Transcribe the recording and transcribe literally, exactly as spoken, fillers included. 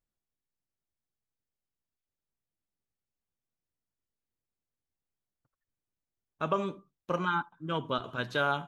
Abang pernah nyoba baca